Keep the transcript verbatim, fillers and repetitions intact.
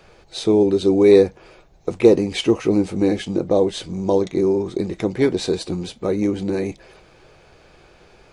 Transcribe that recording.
sold as a way of getting structural information about molecules into computer systems by using a